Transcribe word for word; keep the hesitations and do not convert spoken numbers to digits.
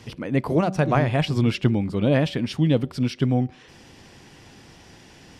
Ich meine, in der Corona-Zeit war ja, herrschte so eine Stimmung, so, ne? Da herrschte in Schulen ja wirklich so eine Stimmung,